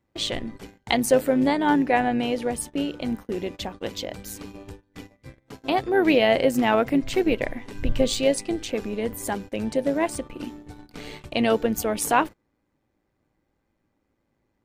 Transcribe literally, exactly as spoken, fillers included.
and so from then on Grandma May's recipe included chocolate chips. Aunt Maria is now a contributor because she has contributed something to the recipe. In open source software,